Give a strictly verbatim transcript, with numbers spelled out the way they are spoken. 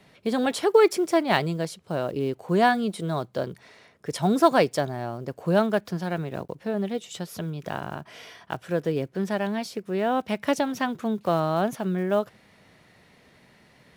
이게 정말 최고의 칭찬이 아닌가 싶어요. 이 고향이 주는 어떤 그 정서가 있잖아요. 근데 고향 같은 사람이라고 표현을 해 주셨습니다. 앞으로도 예쁜 사랑 하시고요. 백화점 상품권 선물로